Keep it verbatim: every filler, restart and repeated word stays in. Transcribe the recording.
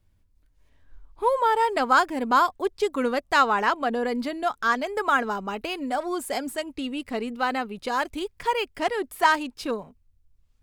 હું મારા નવા ઘરમાં ઉચ્ચ ગુણવત્તાવાળા મનોરંજનનો આનંદ માણવા માટે નવું સેમસંગ ટીવી ખરીદવાના વિચારથી ખરેખર ઉત્સાહિત છું.